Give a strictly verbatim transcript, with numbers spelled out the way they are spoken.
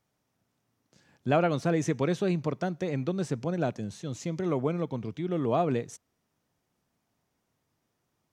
Laura González dice, por eso es importante en dónde se pone la atención. Siempre lo bueno, lo constructivo, lo loable.